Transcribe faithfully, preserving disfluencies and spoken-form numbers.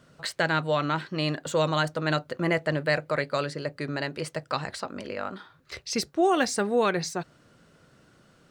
tänä vuonna, niin suomalaiset on menettänyt verkkorikollisille kymmenen pilkku kahdeksan miljoonaa. Siis puolessa vuodessa?